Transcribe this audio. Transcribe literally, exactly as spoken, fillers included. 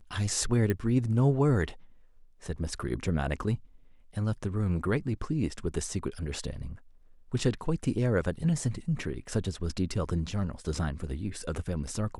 "I swear to breathe no word," said Miss Greeb dramatically, and left the room greatly pleased with this secret understanding, which had quite the air of an innocent intrigue such as was detailed in journals designed for the use of the family circle.